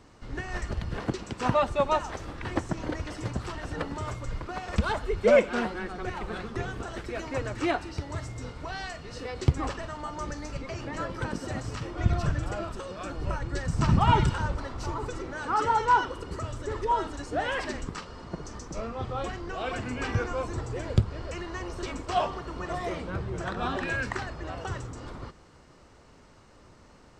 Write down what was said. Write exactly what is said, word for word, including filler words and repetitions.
So fast, so fast. Nice, nice, nice. Here, here, here. No, no, no.